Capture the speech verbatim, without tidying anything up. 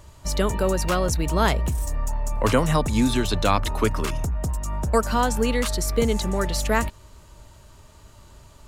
don't go as well as we'd like, or don't help users adopt quickly, or cause leaders to spin into more distractions.